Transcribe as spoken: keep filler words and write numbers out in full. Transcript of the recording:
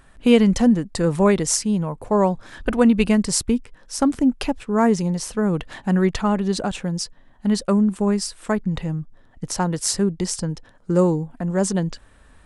He had intended to avoid a scene or quarrel, but when he began to speak, something kept rising in his throat and retarded his utterance, and his own voice frightened him. It sounded so distant, low, and resonant.